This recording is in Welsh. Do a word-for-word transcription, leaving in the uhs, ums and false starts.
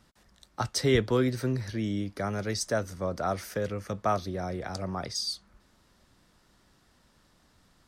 Atebwyd fy nghri gan yr Eisteddfod ar ffurf y bariau ar y maes.